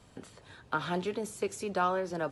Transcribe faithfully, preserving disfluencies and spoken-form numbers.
one hundred sixty dollars in a